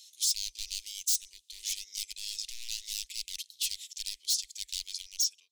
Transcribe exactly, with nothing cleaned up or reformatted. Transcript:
sádla navíc, nebo to, že někde je zrovna nějaký dortíček, který prostě k té kávě zrovna sedl.